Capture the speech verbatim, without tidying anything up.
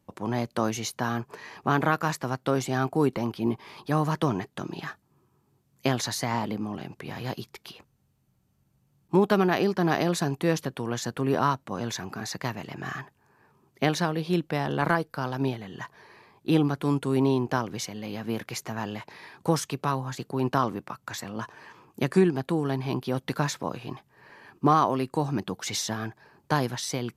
luopuneet toisistaan, vaan rakastavat toisiaan kuitenkin ja ovat onnettomia. Elsa sääli molempia ja itki. Muutamana iltana Elsan työstä tullessa tuli Aappo Elsan kanssa kävelemään. Elsa oli hilpeällä, raikkaalla mielellä. Ilma tuntui niin talviselle ja virkistävälle, koski pauhasi kuin talvipakkasella, ja kylmä tuulenhenki otti kasvoihin. Maa oli kohmetuksissaan, taivas selkeä.